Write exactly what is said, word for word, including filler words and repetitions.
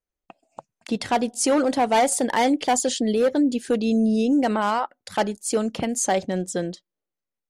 Die Tradition unterweist in allen klassischen Lehren, die für die Nyingma-Tradition kennzeichnend sind.